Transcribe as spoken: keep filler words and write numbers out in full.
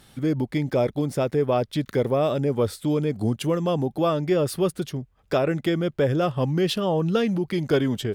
Railway booking કારકુન સાથે વાતચીત કરવા અને વસ્તુઓને ગૂંચવણમાં મૂકવા અંગે અસ્વસ્થ છું, કારણ કે મેં પહેલાં હંમેશાં ઓનલાઈન બુકિંગ કર્યું છે.